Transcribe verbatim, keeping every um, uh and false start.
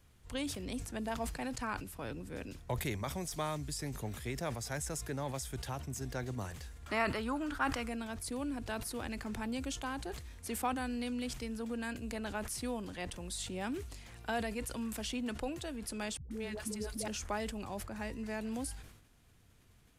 Gespräche nichts, wenn darauf keine Taten folgen würden. Okay, machen wir uns mal ein bisschen konkreter. Was heißt das genau? Was für Taten sind da gemeint? Naja, der Jugendrat der Generation hat dazu eine Kampagne gestartet. Sie fordern nämlich den sogenannten Generationen-Rettungsschirm. Äh, da geht es um verschiedene Punkte, wie zum Beispiel, dass die soziale Spaltung aufgehalten werden muss.